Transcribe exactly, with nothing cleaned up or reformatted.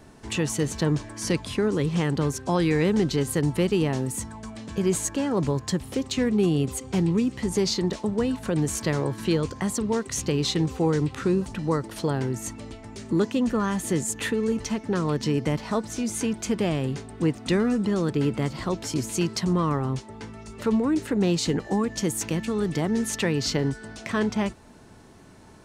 Capture system securely handles all your images and videos. It is scalable to fit your needs and repositioned away from the sterile field as a workstation for improved workflows. Looking Glass is truly technology that helps you see today with durability that helps you see tomorrow. For more information or to schedule a demonstration, contact